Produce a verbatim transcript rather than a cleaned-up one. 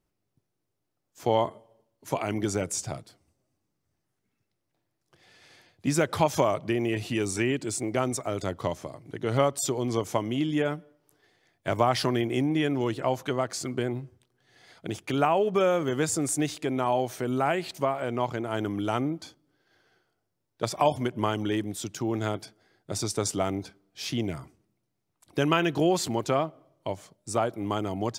vor, vor allem gesetzt hat. Dieser Koffer, den ihr hier seht, ist ein ganz alter Koffer. Der gehört zu unserer Familie. Er war schon in Indien, wo ich aufgewachsen bin. Und ich glaube, wir wissen es nicht genau, vielleicht war er noch in einem Land, das auch mit meinem Leben zu tun hat. Das ist das Land China. Denn meine Großmutter, auf Seiten meiner Mutter,